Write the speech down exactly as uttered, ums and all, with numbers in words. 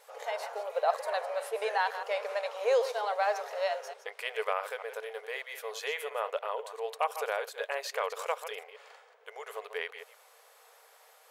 Geen seconde bedacht. Toen heb ik mijn vriendin aangekeken en ben ik heel snel naar buiten gerend. Een kinderwagen met daarin een baby van zeven maanden oud rolt achteruit de ijskoude gracht in. De moeder van de baby